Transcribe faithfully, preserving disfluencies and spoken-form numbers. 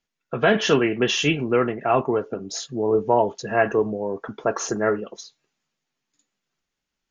Eventually, machine learning algorithms will evolve to handle more complex scenarios.